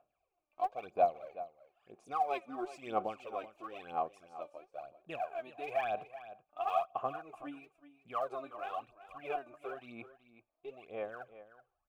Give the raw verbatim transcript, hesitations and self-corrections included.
I'll put it that way. It's not like we were seeing a bunch of like three and outs and stuff like that. Yeah, I mean, they had uh, one hundred three yards on the ground, three hundred thirty in the air,